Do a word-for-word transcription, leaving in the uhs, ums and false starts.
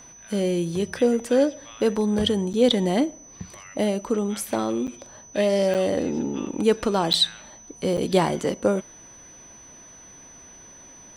e, yıkıldı ve bunların yerine e, kurumsal e, yapılar e, geldi. Böyle